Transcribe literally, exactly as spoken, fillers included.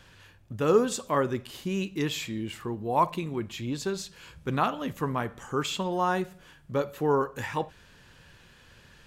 Those are the key issues for walking with Jesus, but not only for my personal life, but for help.